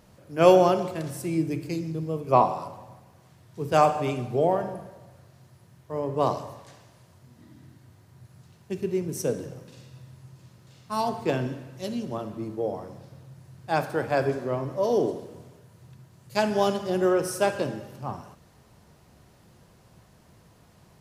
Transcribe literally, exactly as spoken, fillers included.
No one can see the kingdom of God without being born from above. Nicodemus said to him, how can anyone be born after having grown old? Can one enter a second time